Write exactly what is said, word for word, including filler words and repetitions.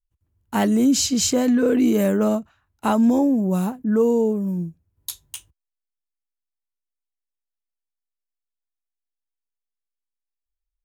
Ali ń ṣiṣẹ́ lórí ẹ̀rọ-amóhùnmáwòrán.